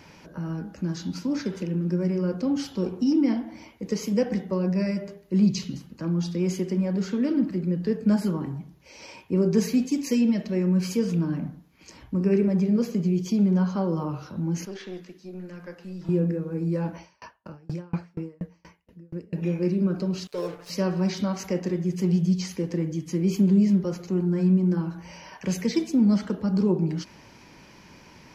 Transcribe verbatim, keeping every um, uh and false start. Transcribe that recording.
к нашим слушателям и говорила о том, что имя – это всегда предполагает личность, потому что если это неодушевленный предмет, то это название. И вот «да светится имя Твое» мы все знаем. Мы говорим о девяноста девяти именах Аллаха. Мы слышали такие имена, как Иегова, Я, Яхве. Говорим о том, что вся вайшнавская традиция, ведическая традиция, весь индуизм построен на именах. Расскажите немножко подробнее.